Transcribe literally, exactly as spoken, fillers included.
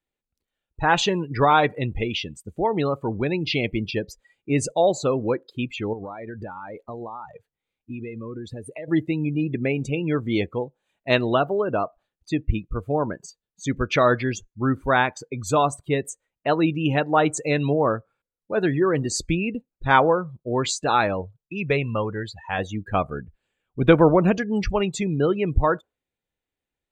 Passion, drive, and patience. The formula for winning championships is also what keeps your ride or die alive. eBay Motors has everything you need to maintain your vehicle and level it up to peak performance. Superchargers, roof racks, exhaust kits, L E D headlights, and more. Whether you're into speed, power, or style, eBay Motors has you covered. With over one hundred twenty-two million parts,